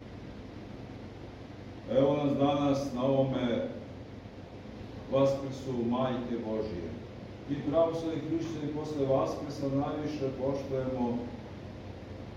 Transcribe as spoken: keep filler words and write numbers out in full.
Evo nas danas na ovome Vaskrsu Majke Božije. I pravoslavni hrišćani posle Vaskrsa najviše poštujemo